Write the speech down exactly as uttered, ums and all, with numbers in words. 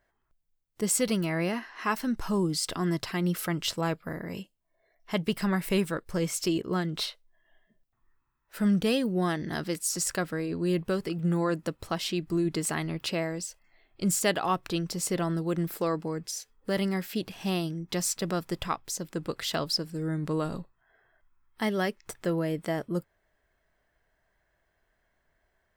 The sitting area, half imposed on the tiny French library, had become our favorite place to eat lunch. From day one of its discovery, we had both ignored the plushy blue designer chairs, instead opting to sit on the wooden floorboards, letting our feet hang just above the tops of the bookshelves of the room below. I liked the way that looked